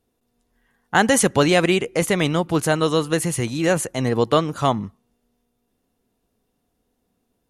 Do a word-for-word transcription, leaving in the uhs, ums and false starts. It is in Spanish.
Antes se podía abrir este menú pulsando dos veces seguidas en el botón Home.